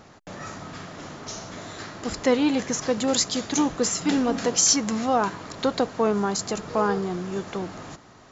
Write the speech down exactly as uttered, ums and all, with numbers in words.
повторили каскадерский трюк из фильма такси два кто такой мастер панин youtube